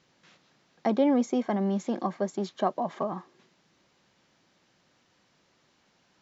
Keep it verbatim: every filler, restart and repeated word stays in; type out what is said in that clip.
I didn't receive an amazing overseas job offer